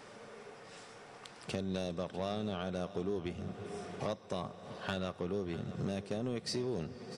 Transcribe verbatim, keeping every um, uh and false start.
كلا بران على قلوبهم، غطى على قلوبهم ما كانوا يكسبون.